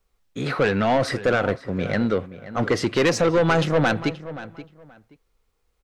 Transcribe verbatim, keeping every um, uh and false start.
Híjole, no, sí te la recomiendo. Aunque si quieres algo más romántico,